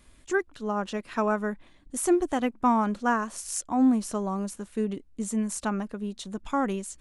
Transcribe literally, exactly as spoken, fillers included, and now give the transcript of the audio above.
Strict logic, however, the sympathetic bond lasts only so long as the food is in the stomach of each of the parties,